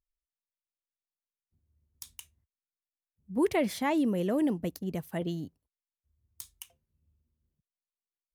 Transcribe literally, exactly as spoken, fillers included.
Butar shayi mai launin baƙi da fari.